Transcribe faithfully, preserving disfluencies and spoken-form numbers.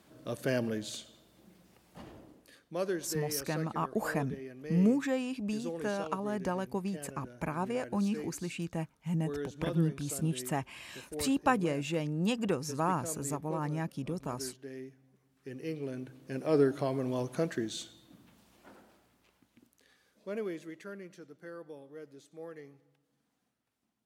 S mozkem a uchem. Může jich být ale daleko víc a právě o nich uslyšíte hned po první písničce. V případě, že někdo z vás zavolá nějaký dotaz,